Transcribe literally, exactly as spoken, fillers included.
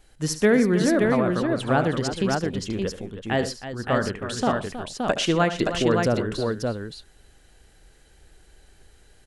This very reserve, however, was rather distasteful to Judith, as regarded herself, but she liked it towards others.